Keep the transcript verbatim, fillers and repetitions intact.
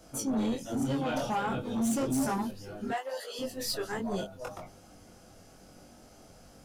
Tigny, zéro trois, sept cents Bellerive-sur-Allier